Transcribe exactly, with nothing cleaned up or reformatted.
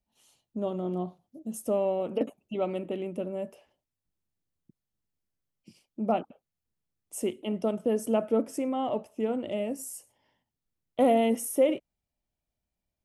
No, no, no. Esto definitivamente el Internet. Vale, sí. Entonces, la próxima opción es, eh, ser